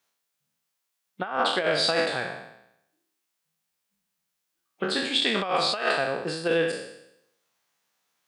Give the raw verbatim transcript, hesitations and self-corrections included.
Now let's grab the site title. What's interesting about the site title is that it's